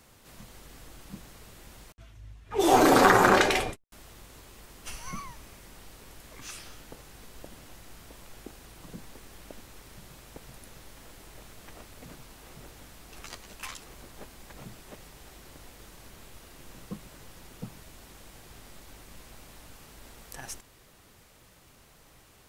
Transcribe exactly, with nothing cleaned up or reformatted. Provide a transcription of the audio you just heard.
Test.